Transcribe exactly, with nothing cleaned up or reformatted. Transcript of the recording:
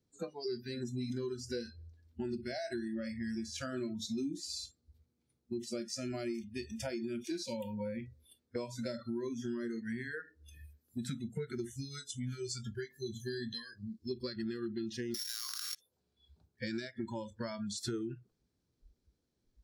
A couple other things, we noticed that on the battery right here, this terminal was loose. Looks like somebody didn't tighten up this all the way. We also got corrosion right over here. We took a quick of the fluids. We noticed that the brake fluid is very dark. It looked like it never been changed out. And that can cause problems too.